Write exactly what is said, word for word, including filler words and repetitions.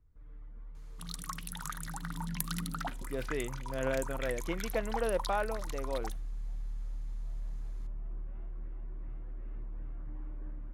Yo sí, no es la de Tomb Raider. ¿Qué indica el número de palo de golf?